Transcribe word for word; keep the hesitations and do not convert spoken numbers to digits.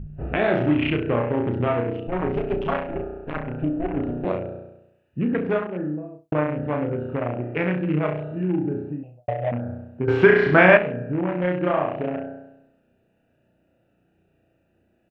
As we shift our focus now to the Spurs, it's a tight one after two quarters of play. You can tell they love playing in front of this crowd. The energy helps fuel this team. The sixth man is doing their job, Jack.